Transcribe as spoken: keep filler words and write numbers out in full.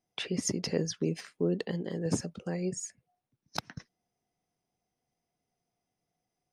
Tricitas with food and other supplies.